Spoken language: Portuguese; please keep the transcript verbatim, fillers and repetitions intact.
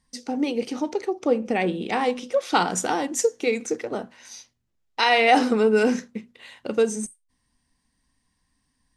Tipo, amiga, que roupa que eu ponho pra ir? Ai, o que que eu faço? Ai, não sei o que, não sei o que lá. Aí ela mandou. Ela falou assim,